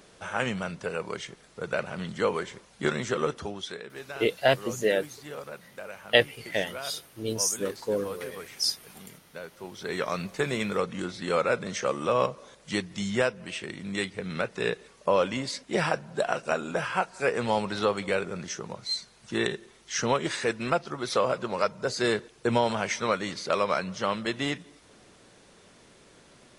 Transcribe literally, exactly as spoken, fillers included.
همین منطقه باشه و در همین جا باشه. یا انشالله توسعه بدن. The epithet epihenge means the correlate. در توسعه آنتن این رادیو زیارت انشالله جدیت بشه. این یک همت عالی است. یه حد اقل حق امام رضا به گردن شماست که شما این خدمت رو به ساحت مقدس امام هشتم علیه السلام انجام بدید.